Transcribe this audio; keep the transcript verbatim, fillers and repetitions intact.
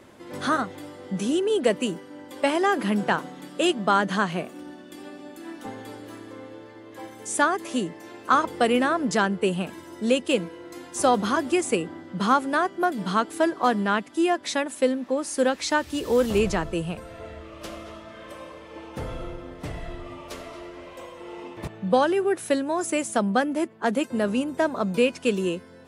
हाँ, धीमी गति, पहला घंटा एक बाधा है। साथ ही आप परिणाम जानते हैं, लेकिन सौभाग्य से भावनात्मक भागफल और नाटकीय क्षण फिल्म को सुरक्षा की ओर ले जाते हैं। बॉलीवुड फिल्मों से संबंधित अधिक नवीनतम अपडेट के लिए